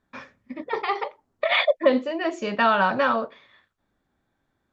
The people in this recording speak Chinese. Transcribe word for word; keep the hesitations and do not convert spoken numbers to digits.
真的学到了。那我